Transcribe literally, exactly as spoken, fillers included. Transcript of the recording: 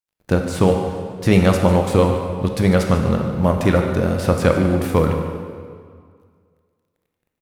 så tvingas man också då tvingas man, man till att, så att säga, ord för